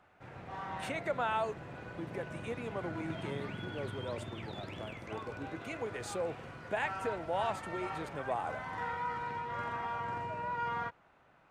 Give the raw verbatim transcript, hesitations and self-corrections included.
Kick him out. We've got the idiom of the week, and who knows what else we will have time for. But we begin with this. So back to Lost Wages, Nevada.